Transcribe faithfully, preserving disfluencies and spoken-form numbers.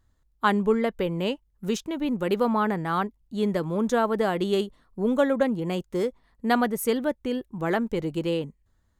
அன்புள்ள பெண்ணே, விஷ்ணுவின் வடிவமான நான், இந்த மூன்றாவது அடியை உங்களுடன் இணைத்து, நமது செல்வத்தில் வளம் பெறுகிறேன்.